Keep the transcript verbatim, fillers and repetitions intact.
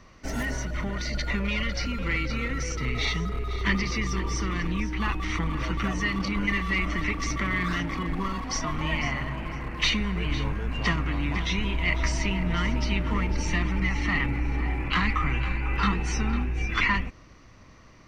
Supported community radio station, and it is also a new platform for presenting innovative experimental works on the air. Tune in W G X C ninety point seven F M, Accra, Hudson, Cat.